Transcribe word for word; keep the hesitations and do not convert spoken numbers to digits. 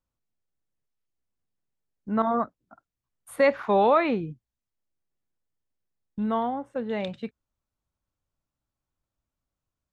Não, você foi? Nossa, gente.